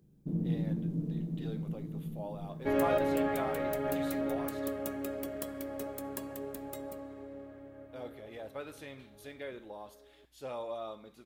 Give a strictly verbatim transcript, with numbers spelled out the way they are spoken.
and they're dealing with like the fallout. It's by the same guy. Did you see Lost? Okay, yeah, it's by the same same guy that Lost. So um, it's a